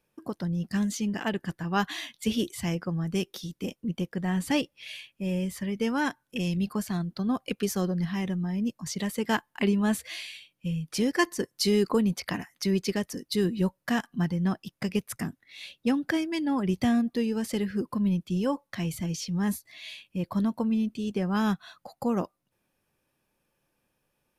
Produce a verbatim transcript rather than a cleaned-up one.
ことに関心がある方は、ぜひ最後まで聞いてみてください。えー、それでは、えー、みこさんとのエピソードに入る前にお知らせがあります。えー、じゅうがつじゅうごにちからじゅういちがつじゅうよっかまでのいっかげつかん、よんかいめのリターントユアセルフコミュニティを開催します。えー、このコミュニティでは、心、